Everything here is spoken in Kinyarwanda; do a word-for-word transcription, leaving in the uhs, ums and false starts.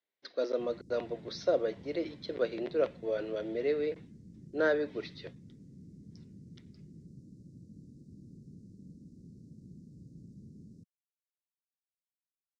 bitwaza amagambo gusa bagire icyo bahindura ku bantu bamerewe nabi gutyo